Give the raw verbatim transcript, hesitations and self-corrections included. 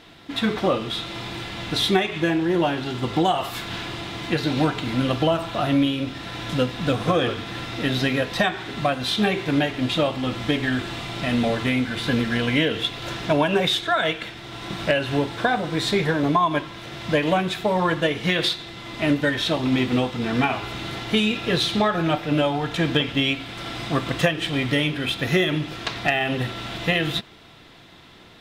Too close. The snake then realizes the bluff isn't working. And the bluff, I mean the, the hood, is the attempt by the snake to make himself look bigger and more dangerous than he really is. And when they strike, as we'll probably see here in a moment, they lunge forward, they hiss, and very seldom even open their mouth. He is smart enough to know we're too big to eat, we're potentially dangerous to him, and his